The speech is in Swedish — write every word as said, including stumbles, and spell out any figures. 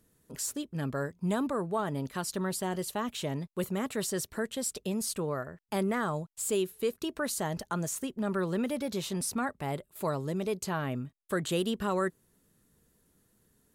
Sleep Number, number one in customer satisfaction with mattresses purchased in-store. And now, save fifty percent on the Sleep Number limited edition smart bed for a limited time. For J D Power